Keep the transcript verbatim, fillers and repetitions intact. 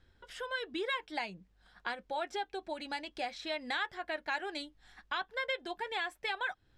সময় বিরাট লাইন আর পর্যাপ্ত পরিমাণে ক্যাশিয়ার না থাকার কারণেই আপনাদের দোকানে আসতে আমার